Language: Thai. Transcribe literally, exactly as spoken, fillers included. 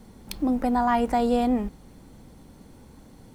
มึงเป็นอะไรใจเย็น